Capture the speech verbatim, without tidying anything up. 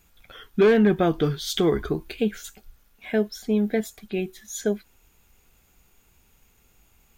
Learning about the historical case helps the investigators solve